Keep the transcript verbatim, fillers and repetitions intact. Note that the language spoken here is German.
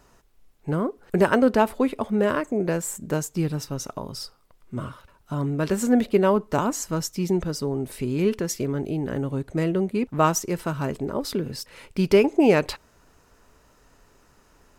Ne? Und der andere darf ruhig auch merken, dass, dass dir das was ausmacht. Ähm, weil das ist nämlich genau das, was diesen Personen fehlt, dass jemand ihnen eine Rückmeldung gibt, was ihr Verhalten auslöst. Die denken ja